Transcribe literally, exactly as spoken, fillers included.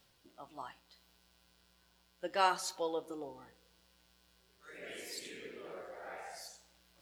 of light. The Gospel of the Lord. Praise to you, Lord Christ.